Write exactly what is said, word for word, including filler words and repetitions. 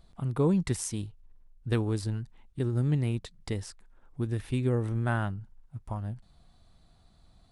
On going to see, there was an illuminated disc with the figure of a man upon it.